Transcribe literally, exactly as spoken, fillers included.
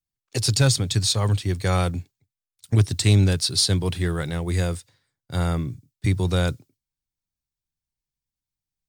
it's a testament to the sovereignty of God with the team that's assembled here right now. We have um, people that